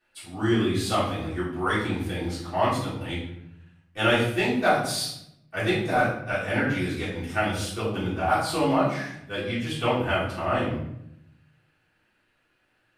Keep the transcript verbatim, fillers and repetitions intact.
It's really something. Like, you're breaking things constantly. And I think that's, I think that, that energy is getting kind of spilled into that so much that you just don't have time